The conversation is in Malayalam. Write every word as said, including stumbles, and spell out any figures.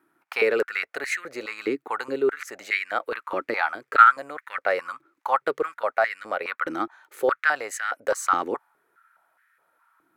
കേരളത്തിലെ തൃശ്ശൂർ ജില്ലയിലെ കൊടുങ്ങല്ലൂരിൽ സ്ഥിതി ചെയ്യുന്ന ഒരു കോട്ടയാണ് ക്രാങ്ങന്നൂർ കോട്ട എന്നും കോട്ടപ്പുറം കോട്ട എന്നും അറിയപ്പെടുന്ന ഫോർട്ടാലേസ ദ സാവോട്ട്.